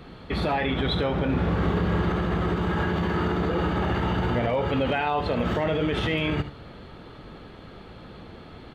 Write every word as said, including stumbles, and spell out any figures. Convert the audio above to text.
Side he just opened. I'm going to open the valves on the front of the machine.